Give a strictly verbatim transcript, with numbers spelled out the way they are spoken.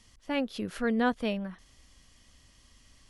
Thank you for nothing.